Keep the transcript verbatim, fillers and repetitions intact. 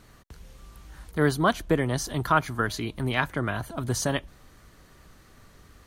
There was much bitterness and controversy in the aftermath of the Senate